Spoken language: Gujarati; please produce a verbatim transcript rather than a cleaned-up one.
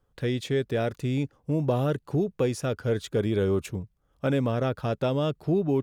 થઈ છે ત્યારથી હું બહાર ખૂબ પૈસા ખર્ચ કરી રહ્યો છું અને મારા ખાતામાં ખૂબ ઓછું